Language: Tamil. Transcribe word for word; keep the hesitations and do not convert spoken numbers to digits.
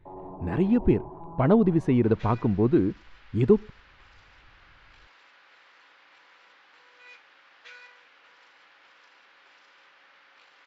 நிறைய பேர் பண உதவி செய்யறத பார்க்கும்போது ஏதோ